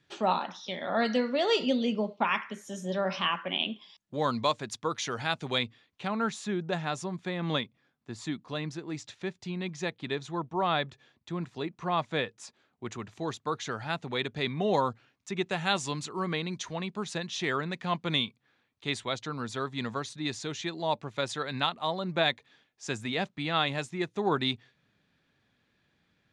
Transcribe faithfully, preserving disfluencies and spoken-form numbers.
fraud here? Are there really illegal practices that are happening? Warren Buffett's Berkshire Hathaway countersued the Haslam family. The suit claims at least fifteen executives were bribed to inflate profits, which would force Berkshire Hathaway to pay more to get the Haslam's remaining twenty percent share in the company. Case Western Reserve University Associate Law Professor Anat Allenbeck says the F B I has the authority